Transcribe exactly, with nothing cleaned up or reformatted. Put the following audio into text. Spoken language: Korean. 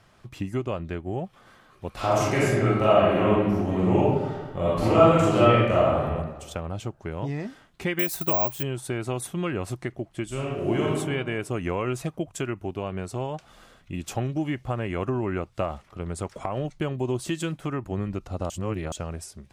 비교도 안 되고 뭐 다 죽겠습니다 이런 부분으로 어, 불안을 조장했다 이런 주장을 하셨고요. 예? 케이비에스도 아홉 시 뉴스에서 스물여섯 개 꼭지 중 오연수에 대해서 열세 꼭지를 보도하면서 이 정부 비판에 열을 올렸다. 그러면서 광우병 보도 시즌이를 보는 듯하다. 주널이 주장을 했습니다.